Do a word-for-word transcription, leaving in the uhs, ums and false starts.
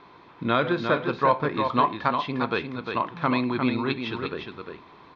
Notice that the dropper is not touching the beak, it's not coming within reach of the beak.